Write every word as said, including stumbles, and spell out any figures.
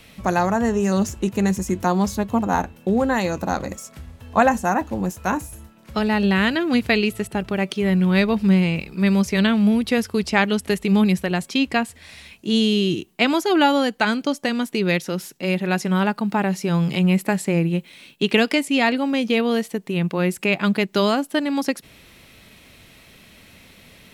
palabra de Dios y que necesitamos recordar una y otra vez. Hola Sara, ¿cómo estás? Hola Lana, muy feliz de estar por aquí de nuevo. Me, me emociona mucho escuchar los testimonios de las chicas y hemos hablado de tantos temas diversos eh, relacionados a la comparación en esta serie y creo que si algo me llevo de este tiempo es que aunque todas tenemos experiencia